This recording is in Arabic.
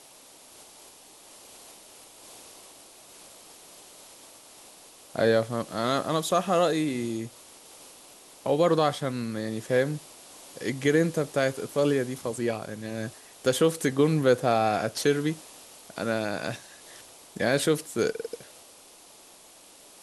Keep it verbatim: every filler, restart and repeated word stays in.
ايوه فاهم. انا انا بصراحه رايي هو برضه عشان يعني فاهم الجرينتا بتاعت ايطاليا دي فظيعه يعني. انت شفت الجون بتاع اتشيربي؟ انا يعني انا شفت